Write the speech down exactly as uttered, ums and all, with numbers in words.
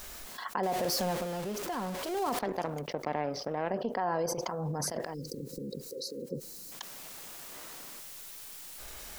a la persona con la que está, que no va a faltar mucho para eso. La verdad que cada vez estamos más cerca de estos puntos, por cierto.